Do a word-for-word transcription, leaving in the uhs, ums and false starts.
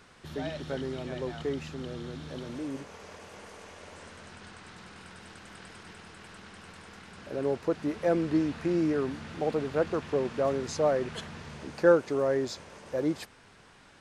depending on the location and the, and the need. And then we'll put the M D P or multi-detector probe down inside and characterize at each